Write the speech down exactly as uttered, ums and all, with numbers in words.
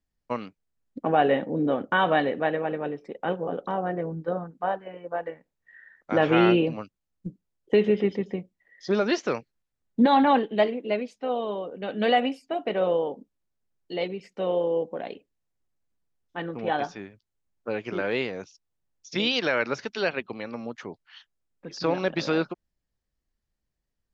Don. Ah, vale, un don. Ah, vale, vale, vale, vale, sí. Algo, algo. Ah, vale, un don. Vale, vale. La Ajá, vi. como... Sí, sí, sí, sí, sí. ¿Sí lo has visto? No, no, la, la he visto, no, no la he visto, pero la he visto por ahí, Como que anunciada. sí, para que la Sí, veas. sí, Sí, la verdad es que te la recomiendo mucho. pues Son mira, me la voy episodios a...